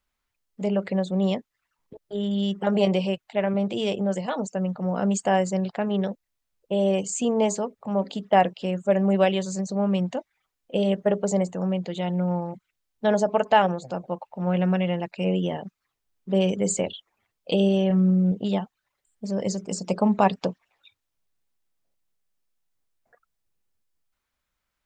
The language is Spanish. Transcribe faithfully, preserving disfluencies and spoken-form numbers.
de lo que nos unía. Y también dejé claramente, y, de- y nos dejamos también como amistades en el camino, eh, sin eso, como quitar que fueron muy valiosos en su momento, eh, pero pues en este momento ya no, no nos aportábamos tampoco como de la manera en la que debía de, de ser. Em, y ya, eso, eso, eso te comparto.